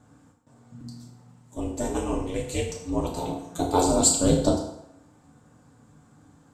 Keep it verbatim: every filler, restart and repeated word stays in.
Contenen un líquid mortal capaç de destruir tot.